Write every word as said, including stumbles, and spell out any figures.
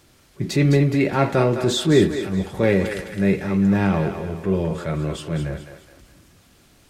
Wyt ti'n mynd i adael dy swydd am chwech neu am naw o gloch ar nos Wener?